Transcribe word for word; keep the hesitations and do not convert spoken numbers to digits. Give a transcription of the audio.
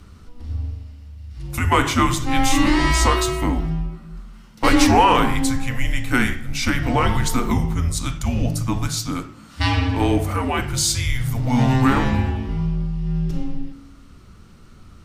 through my chosen instrument on the saxophone, I try to communicate and shape a language that opens a door to the listener of how I perceive the world around me.